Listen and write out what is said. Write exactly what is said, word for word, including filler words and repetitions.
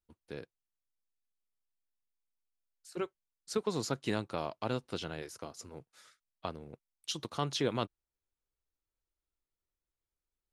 って。それ、それこそさっきなんか、あれだったじゃないですか。その、あの、ちょっと勘違い、まあ、